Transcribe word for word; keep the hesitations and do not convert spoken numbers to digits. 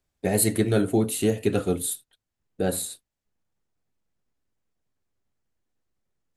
بحيث الجبنة اللي فوق تسيح كده خلصت. بس.